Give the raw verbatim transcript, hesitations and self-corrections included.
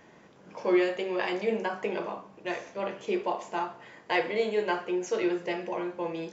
Korea thing where I knew nothing about like all the K-pop stuff like really knew nothing so it was damn boring for me